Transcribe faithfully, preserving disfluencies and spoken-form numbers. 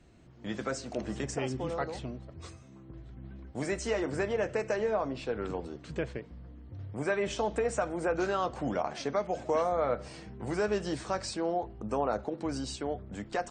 Il n'était pas si compliqué que ça. C'est une distraction. Vous étiez, vous aviez la tête ailleurs, Michel, aujourd'hui. Tout à fait. Vous avez chanté, ça vous a donné un coup, là. Je ne sais pas pourquoi. Vous avez dit fraction dans la composition du quatre.